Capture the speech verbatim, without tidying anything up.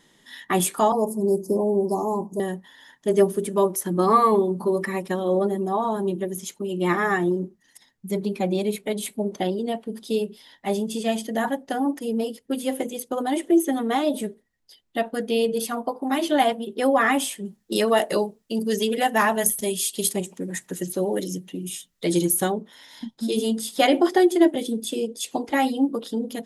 A escola forneceu um lugar para fazer um futebol de sabão, colocar aquela lona enorme para você escorregar e fazer brincadeiras para descontrair, né? Porque a gente já estudava tanto e meio que podia fazer isso pelo menos para o ensino médio, para poder deixar um pouco mais leve. Eu acho, e eu, eu inclusive levava essas questões para os professores e para a direção, que a gente, que era importante, né, para a gente descontrair um pouquinho, que